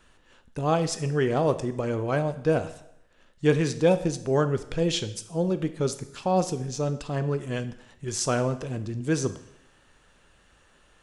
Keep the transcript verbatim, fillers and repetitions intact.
dies in reality by a violent death. Yet his death is borne with patience only because the cause of his untimely end is silent and invisible.